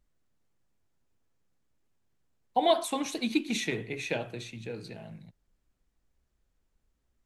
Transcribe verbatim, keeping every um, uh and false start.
Ama sonuçta iki kişi eşya taşıyacağız yani.